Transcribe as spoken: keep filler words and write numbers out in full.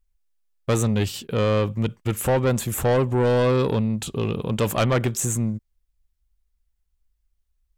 weiß ich nicht, äh, mit, mit Vorbands wie Fall Brawl und, und auf einmal gibt es diesen